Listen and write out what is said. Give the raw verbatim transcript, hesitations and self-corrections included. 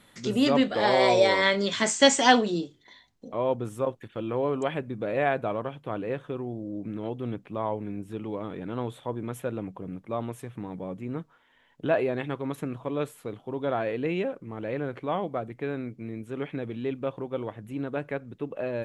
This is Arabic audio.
كبير بالظبط بيبقى اه. يعني حساس قوي. اه بالظبط، فاللي هو الواحد بيبقى قاعد على راحته على الاخر، وبنقعدوا نطلعوا وننزلوا. آه، يعني انا واصحابي مثلا لما كنا بنطلع مصيف مع بعضينا، لا يعني احنا كنا مثلا نخلص الخروجه العائليه مع العيله نطلعوا، وبعد كده ننزلوا احنا بالليل بقى خروجه لوحدينا بقى، كانت بتبقى